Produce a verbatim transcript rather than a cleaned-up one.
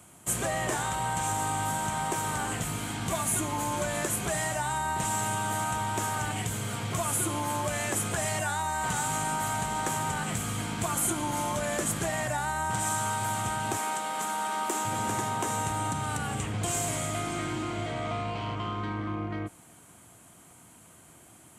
Esperar, posso esperar, posso esperar, posso esperar.